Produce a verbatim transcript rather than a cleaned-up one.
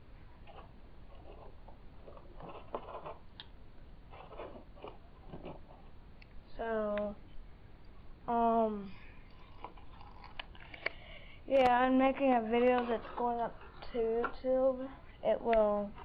So, um, yeah, I'm making a video that's going up to YouTube. It will